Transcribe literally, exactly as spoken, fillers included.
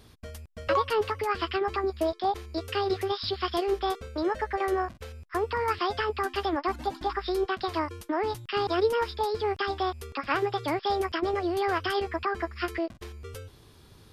阿部監督は坂本について、一回リフレッシュさせるんで、身も心も。本当は最短とおかで戻ってきてほしいんだけど、もう一回やり直していい状態で、とファームで調整のための猶予を与えることを告白。